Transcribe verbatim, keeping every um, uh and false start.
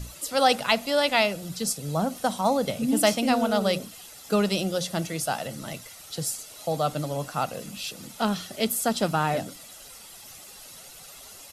It's for like, I feel like I just love the holiday because I think I want to like go to the English countryside and like just hold up in a little cottage. And, uh, it's such a vibe. Yeah.